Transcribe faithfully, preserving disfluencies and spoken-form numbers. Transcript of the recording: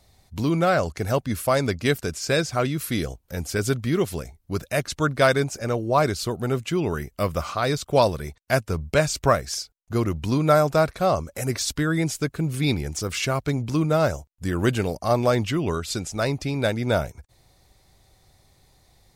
Blue Nile can help you find the gift that says how you feel and says it beautifully, with expert guidance and a wide assortment of jewelry of the highest quality at the best price. Go to Blue Nile dot com and experience the convenience of shopping Blue Nile, the original online jeweler since nineteen ninety-nine.